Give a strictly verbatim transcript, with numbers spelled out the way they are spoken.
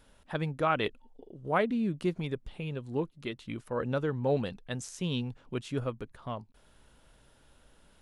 Having got it, why do you give me the pain of looking at you for another moment and seeing what you have become?